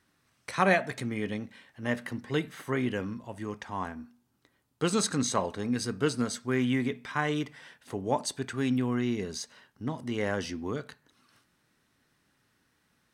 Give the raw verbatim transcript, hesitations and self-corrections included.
Cut out the commuting and have complete freedom of your time. Business consulting is a business where you get paid for what's between your ears, not the hours you work.